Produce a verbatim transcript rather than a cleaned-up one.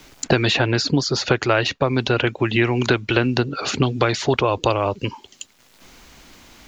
Der Mechanismus ist vergleichbar mit der Regulierung der Blendenöffnung bei Fotoapparaten.